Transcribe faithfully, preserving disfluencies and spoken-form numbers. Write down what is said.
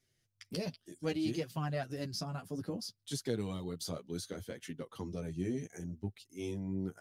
Yeah. Where do you, you get find out and sign up for the course? Just go to our website, blue sky factory dot com dot a u, and book in